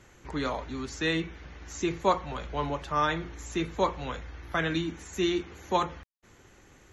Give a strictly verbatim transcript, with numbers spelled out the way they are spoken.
Creole. You will say, c'est fort moi. One more time, c'est fort moi. Finally, c'est fort